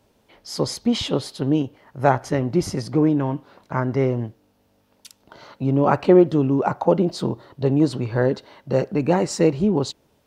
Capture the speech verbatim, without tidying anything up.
suspicious to me that um, this is going on. And um, you know, Akeredolu, according to the news we heard, the, the guy said he was